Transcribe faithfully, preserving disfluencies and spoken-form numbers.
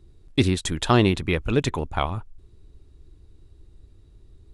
It is too tiny to be a political power.